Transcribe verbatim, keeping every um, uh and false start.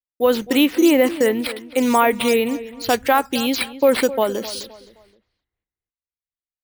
was briefly referenced in Marjane Satrapi's Persepolis.